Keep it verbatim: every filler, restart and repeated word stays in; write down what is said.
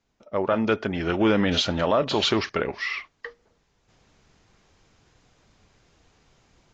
hauran de tenir degudament assenyalats els seus preus.